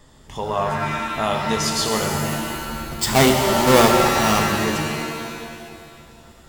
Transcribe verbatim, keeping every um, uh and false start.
pull off uh, this sort of tight look um, with